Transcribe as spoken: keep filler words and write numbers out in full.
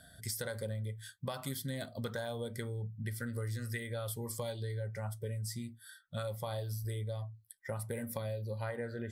किस तरह करेंगे। बाकी उसने बताया हुआ कि वो डिफरेंट वर्जन्स देगा, सोर्स फाइल देगा, ट्रांसपेरेंसी फाइल्स देगा, ट्रांसपेरेंट फाइल्स और हाई रेजोल्यूशन